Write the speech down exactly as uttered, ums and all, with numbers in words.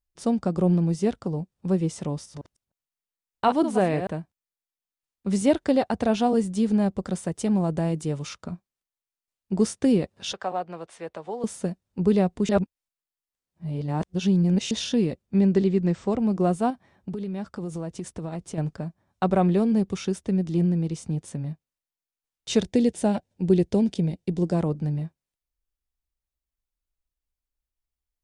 Цом к огромному зеркалу во весь рост. А вот за это. В зеркале отражалась дивная по красоте молодая девушка. Густые, шоколадного цвета волосы были опущены. Жизненные, миндалевидной формы глаза были мягкого золотистого оттенка, обрамленные пушистыми длинными ресницами. Черты лица были тонкими и благородными.